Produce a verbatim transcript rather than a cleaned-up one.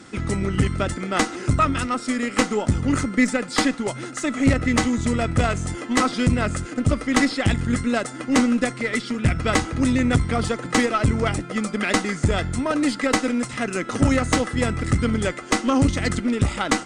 لكم واللي فات ما طمع نصيري غدوه ونخبي زاد الشتوى صيف حياتي ندوزو لاباس مع جوناس نطفي اللي شعل في البلاد ومن داك يعيشوا العباد ولينا بكاجا كبيره الواحد يندم على اللي زاد مانيش قادر نتحرك خويا سفيان تخدم لك ماهوش عجبني الحال